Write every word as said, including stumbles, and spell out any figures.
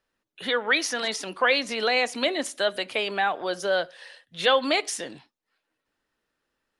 here recently, some crazy last minute stuff that came out was uh Joe Mixon.